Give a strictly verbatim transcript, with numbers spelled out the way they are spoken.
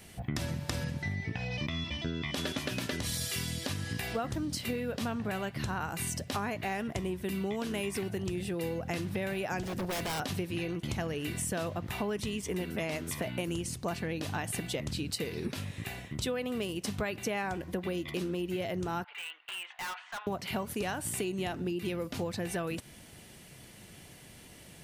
Welcome to Mumbrella Cast. I am an even more nasal than usual and very under the weather Vivian Kelly, so apologies in advance for any spluttering I subject you to. Joining me to break down the week in media and marketing is our somewhat healthier senior media reporter Zoe.